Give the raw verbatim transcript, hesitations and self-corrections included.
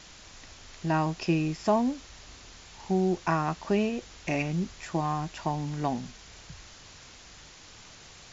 Lau Kay Song, Hoo Ah Kay and Chua Chong Long.